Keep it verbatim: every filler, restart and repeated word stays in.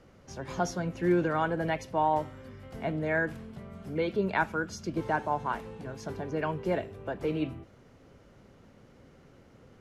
They're hustling through, they're on to the next ball, and they're making efforts to get that ball high. You know, sometimes they don't get it, but they need